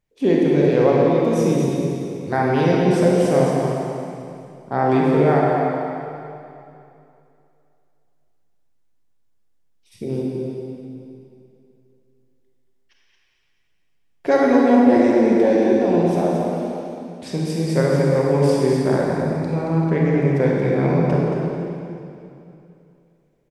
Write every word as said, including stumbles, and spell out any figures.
Jeito, né? Eu acredito assim, na minha concepção. Ali foi a. Sim. Cara, não me apeguei muito a ele, não, sabe? Sendo sincero assim pra você, cara. Não me apeguei muito a ele, não. Tá?